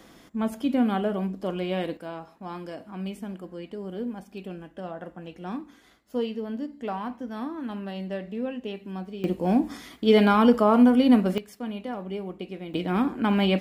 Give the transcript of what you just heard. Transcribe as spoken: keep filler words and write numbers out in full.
மஸ்கிட்டோனால ரொம்ப தொல்லையாக இருக்கா? வாங்க அமேசானுக்கு போயிட்டு ஒரு மஸ்கிட்டோ நட்டு ஆர்டர் பண்ணிக்கலாம். ஸோ இது வந்து கிளாத்து தான், நம்ம இந்த டியூவல் டேப் மாதிரி இருக்கும். இதை நாலு கார்னர்லேயும் நம்ம ஃபிக்ஸ் பண்ணிவிட்டு அப்படியே ஒட்டிக்க வேண்டியதான். நம்ம